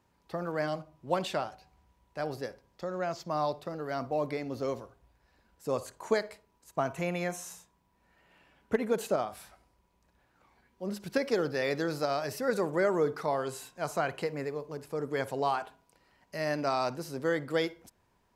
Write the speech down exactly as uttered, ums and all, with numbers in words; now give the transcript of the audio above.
Turned around, one shot. That was it. Turned around, smiled, turned around, ball game was over. So it's quick, spontaneous, pretty good stuff. On this particular day, there's a, a series of railroad cars outside of Cape May that we like to photograph a lot. And uh, this is a very great